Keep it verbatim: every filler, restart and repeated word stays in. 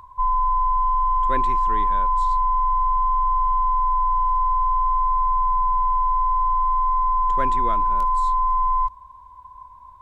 twenty-three hertz. twenty-one hertz.